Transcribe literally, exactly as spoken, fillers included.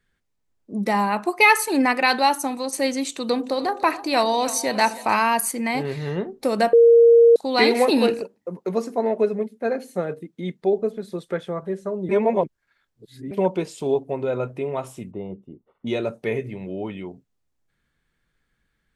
Dá, porque assim, na graduação vocês estudam toda a parte óssea da face, né? Uhum. Toda a muscular, Tem uma enfim. coisa, você falou uma coisa muito interessante e poucas pessoas prestam atenção nisso. Tem uma, uma pessoa, quando ela tem um acidente e ela perde um olho,